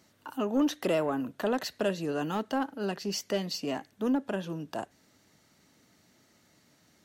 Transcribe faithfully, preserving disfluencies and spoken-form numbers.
Alguns creuen que l'expressió denota l'existència d'una presumpta